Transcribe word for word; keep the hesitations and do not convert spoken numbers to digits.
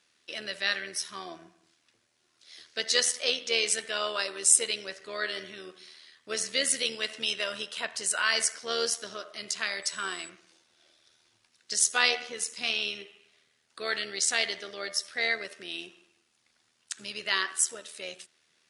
in the veterans' home. But just eight days ago, I was sitting with Gordon, who was visiting with me, though he kept his eyes closed the entire time. Despite his pain, Gordon recited the Lord's Prayer with me. Maybe that's what faith